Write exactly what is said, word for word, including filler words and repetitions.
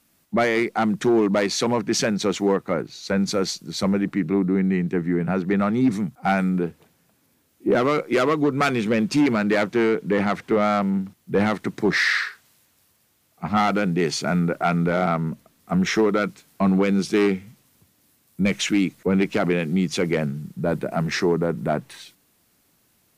by, I'm told, by some of the census workers, census, some of the people who are doing the interviewing, has been uneven. And you have a you have a good management team, and they have to they have to um they have to push hard on this. And and um, I'm sure that on Wednesday next week, when the cabinet meets again, that I'm sure that that